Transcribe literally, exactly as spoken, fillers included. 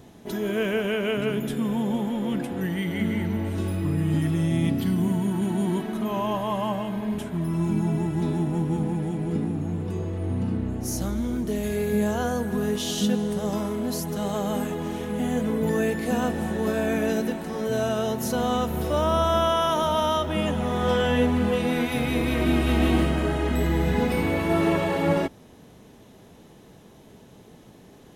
Dare to dream really do come true. Someday I'll wish upon a star and wake up where the clouds are far behind me.